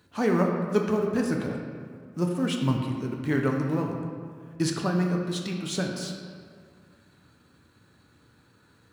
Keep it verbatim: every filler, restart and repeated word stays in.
Higher up, the Protopitheca, the first monkey that appeared on the globe, is climbing up the steep ascents.